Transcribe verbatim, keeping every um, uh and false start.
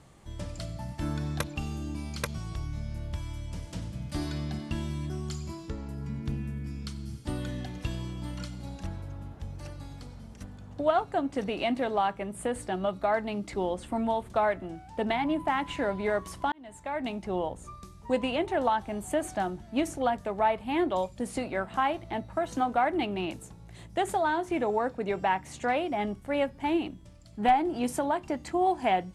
Welcome to the interlocking system of gardening tools from Wolf Garden, the manufacturer of Europe's finest gardening tools. With the interlocking system, you select the right handle to suit your height and personal gardening needs. This allows you to work with your back straight and free of pain. Then you select a tool head